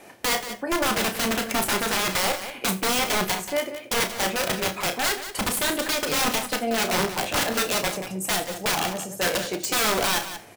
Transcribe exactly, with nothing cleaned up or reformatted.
The real way that affirmative consent is all about is being invested in the pleasure of your partner to the same degree that you're invested in your own pleasure and being able to consent as well. And this is the issue too. Uh,